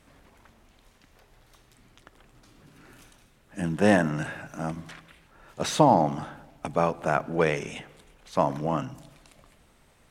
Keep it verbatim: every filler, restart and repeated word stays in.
And then um, a psalm about that way, Psalm one.